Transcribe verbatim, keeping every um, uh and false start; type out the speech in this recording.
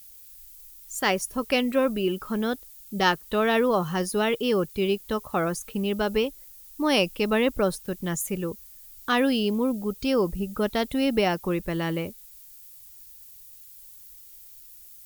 স্বাস্থ্য কেন্দ্ৰৰ বিলখনত ডাক্তৰ আৰু অহা যোৱাৰ এই অতিৰিক্ত খৰচখিনিৰ বাবে মই একেবাৰে প্ৰস্তুত নাছিলো আৰু ই মোৰ গোটেই অভিজ্ঞতাটোৱেই বেয়া কৰি পেলালে।